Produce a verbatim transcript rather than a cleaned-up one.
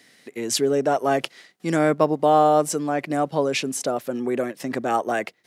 is really that, like, you know, bubble baths and like nail polish and stuff, and we don't think about like